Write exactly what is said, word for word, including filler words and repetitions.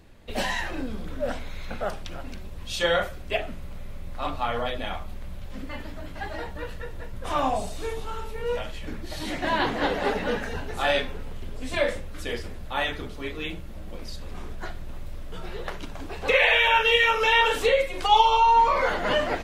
Sheriff? Yeah. I'm high right now. Oh, gotcha. I am. You serious? Seriously, I am completely wasted. Damn the eleven sixty-four!